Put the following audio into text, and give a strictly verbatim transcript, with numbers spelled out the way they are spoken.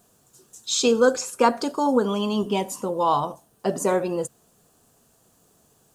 She looked skeptical when leaning against the wall, observing the